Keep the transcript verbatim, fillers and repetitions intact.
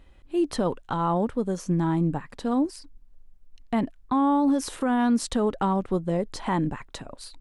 He toed out with his nine back toes, and all his friends toed out with their ten back toes.